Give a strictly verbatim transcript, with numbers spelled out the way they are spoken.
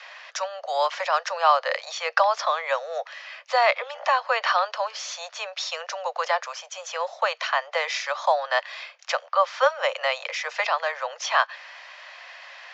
中国非常重要的一些高层人物在人民大会堂同习近平中国国家主席进行会谈的时候呢，整个氛围呢也是非常的融洽。